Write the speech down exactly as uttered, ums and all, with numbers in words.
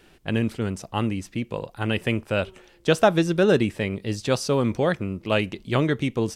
an influence on these people. And I think that just that visibility thing is just so important. Like, younger people's